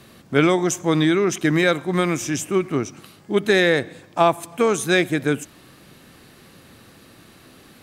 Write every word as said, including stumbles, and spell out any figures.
με λόγους πονηρούς και μη αρκούμενους εις τούτους, ούτε αυτός δέχεται